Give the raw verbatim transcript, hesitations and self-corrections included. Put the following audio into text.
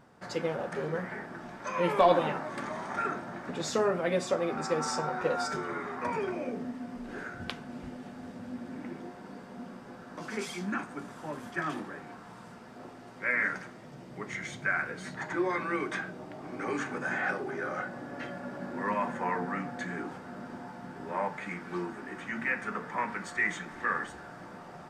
taking out that boomer. And he fall down. Which is sort of, I guess, starting to get these guys somewhat pissed. Okay, enough with falling down already. Man, what's your status? Still en route. Who knows where the hell we are? We're off our route, too. We'll all keep moving. If you get to the pumping station first,